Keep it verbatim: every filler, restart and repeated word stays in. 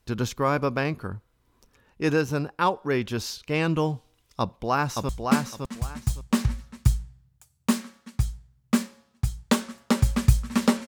to describe a banker. It is an outrageous scandal, a blasphemy, a blasphemy, a blasphemy.